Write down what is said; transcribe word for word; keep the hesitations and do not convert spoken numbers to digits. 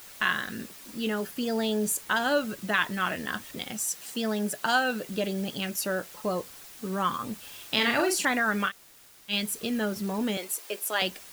um, you know, feelings of that not enoughness, feelings of getting the answer, quote, wrong. And I always try to remind clients in those moments, it's like,